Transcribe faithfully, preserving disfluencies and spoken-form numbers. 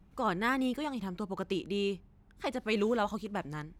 ก่อนหน้านี้ก็ยังทำตัวปกติดีใครจะไปรู้แล้วเขาคิดแบบนั้น